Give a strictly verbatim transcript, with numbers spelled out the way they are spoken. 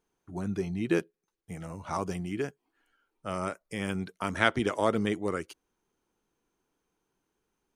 when they need it, you know, how they need it. Uh, and I'm happy to automate what I can.